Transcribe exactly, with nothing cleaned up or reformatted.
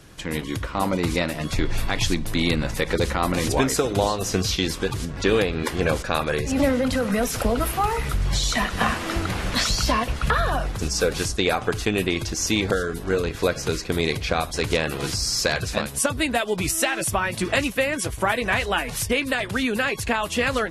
To do comedy again and to actually be in the thick of the comedy. It's been so long since she's been doing, you know, comedy. You've never been to a real school before? Shut up. Shut up. And so just the opportunity to see her really flex those comedic chops again was satisfying. And something that will be satisfying to any fans of Friday Night Lights. Game night reunites Kyle Chandler